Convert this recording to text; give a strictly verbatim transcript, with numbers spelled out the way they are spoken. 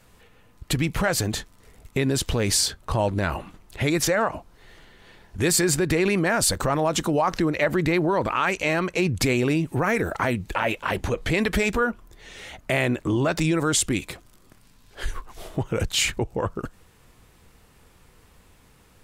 to be present in this place called now. Hey, it's Arrow. This is the Daily Mess, a chronological walk through an everyday world. I am a daily writer. I, I, I put pen to paper and let the universe speak. What a chore.